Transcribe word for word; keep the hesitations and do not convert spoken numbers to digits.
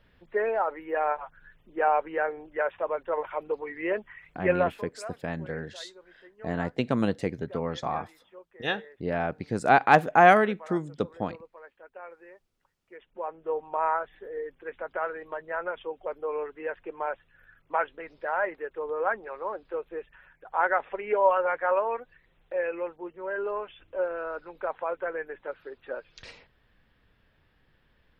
había ya habían ya estaban trabajando muy bien. I need to fix the fenders, and I think I'm going to take the doors off. Yeah, yeah, because I I've I already proved the point. Que es cuando más entre esta tarde y mañana son cuando los días que más más venta hay de todo el año, ¿no? Entonces, haga frío, haga calor, eh, los buñuelos eh, nunca faltan en estas fechas.